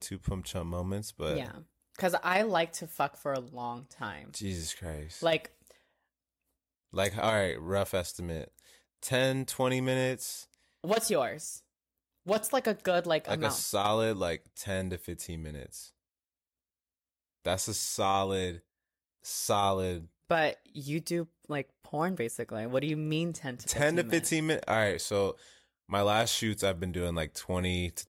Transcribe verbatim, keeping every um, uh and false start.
two pump chump moments, but yeah, because I like to fuck for a long time. Jesus Christ. Like, like, all right, rough estimate, ten, twenty minutes. What's yours? What's like a good like, like amount? A solid like ten to fifteen minutes. That's a solid, solid. But you do like porn basically. What do you mean ten to fifteen? ten to fifteen minutes? All right, so my last shoots I've been doing like twenty to